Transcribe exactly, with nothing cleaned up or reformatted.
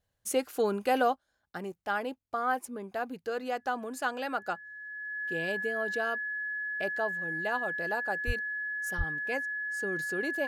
सेक phone केलो आनी तांणी पांच मिण्टां भितर येतां म्हूण सांगलें म्हाका. केदें अजाप! एका व्हडल्या होटॅलाखातीर सामकेंच सडसडीत हें!